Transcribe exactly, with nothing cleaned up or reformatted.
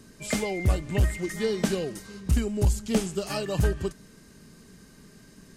Slow like blunts with yayo. Peel more skins than Idaho.